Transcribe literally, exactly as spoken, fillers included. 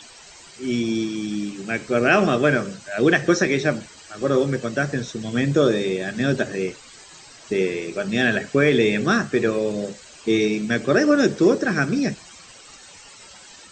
Y me acordamos, bueno, algunas cosas que ella, me acuerdo vos me contaste en su momento de anécdotas de, de cuando iban a la escuela y demás, pero eh, me acordé, bueno, de tus otras amigas